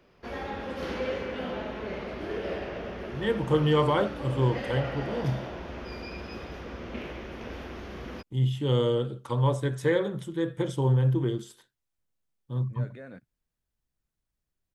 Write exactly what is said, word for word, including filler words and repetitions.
Ne, wir können ja weit, also kein Problem. Ich äh, kann was erzählen zu der Person, wenn du willst. Ja, gerne.